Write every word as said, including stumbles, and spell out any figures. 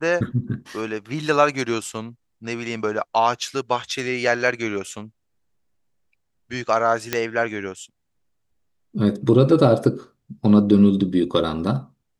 Ve böyle villalar görüyorsun. Ne bileyim böyle ağaçlı, bahçeli yerler görüyorsun. Büyük arazili evler görüyorsun. Evet, burada da artık ona dönüldü büyük oranda.